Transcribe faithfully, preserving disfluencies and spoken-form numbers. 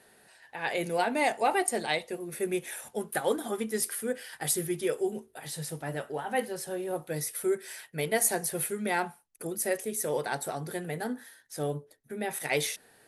Eine enorme Arbeitserleichterung für mich. Und dann habe ich das Gefühl, also wie die, Un- also so bei der Arbeit, das habe ich hab das Gefühl, Männer sind so viel mehr grundsätzlich so, oder auch zu anderen Männern, so viel mehr frei